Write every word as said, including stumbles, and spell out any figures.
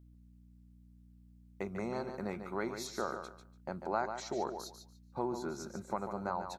A man in a gray shirt and black shorts poses in front of a mountain.